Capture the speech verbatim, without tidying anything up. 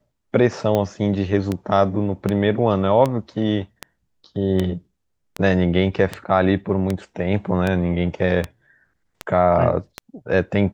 pressão assim de resultado no primeiro ano. É óbvio que, que né, ninguém quer ficar ali por muito tempo, né? Ninguém quer É, ficar é, tem,